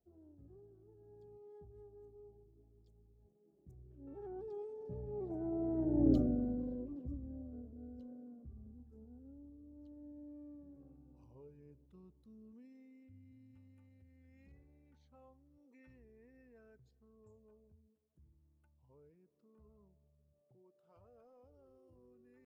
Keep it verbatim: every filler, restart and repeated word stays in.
হয়তো কোথাও